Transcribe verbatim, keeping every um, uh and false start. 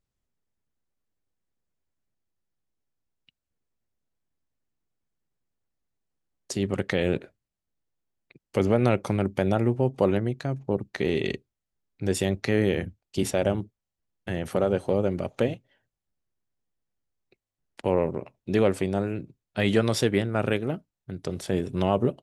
Sí, porque, pues bueno, con el penal hubo polémica porque decían que quizá eran eh, fuera de juego de Mbappé. Por, digo, al final, ahí yo no sé bien la regla, entonces no hablo,